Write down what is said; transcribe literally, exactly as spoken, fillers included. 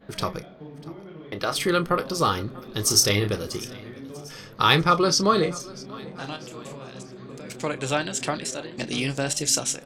Topic: Industrial and Product Design and Sustainability. I'm Pablo Samoiles. And I'm George Wyatt. We're both product designers currently studying at the University of Sussex.